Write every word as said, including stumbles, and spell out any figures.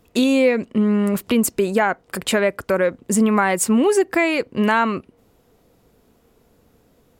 И, в принципе, я, как человек, который занимается музыкой, нам